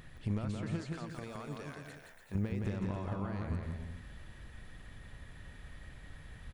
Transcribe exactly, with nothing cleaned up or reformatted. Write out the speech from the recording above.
He mustered his company on deck and made them a harangue.